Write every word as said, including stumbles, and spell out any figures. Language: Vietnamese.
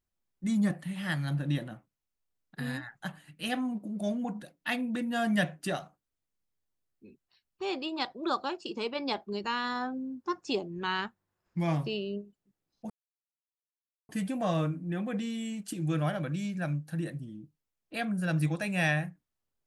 Đi Nhật hay Hàn làm thợ điện à? Ừ. À, à em cũng có một anh bên ờ, Nhật chị ạ. Thế thì đi Nhật cũng được ấy, chị thấy bên Nhật người ta phát triển mà. Vâng. Thì Thế nhưng mà nếu mà đi, chị vừa nói là mà đi làm thợ điện thì em làm gì có tay nghề.